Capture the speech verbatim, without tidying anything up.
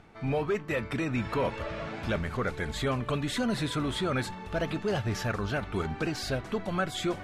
Movete a Credicop. La mejor atención, condiciones y soluciones para que puedas desarrollar tu empresa, tu comercio